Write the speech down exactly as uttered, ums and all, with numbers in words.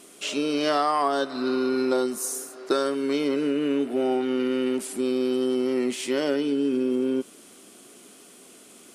شيعا لست منهم في شيء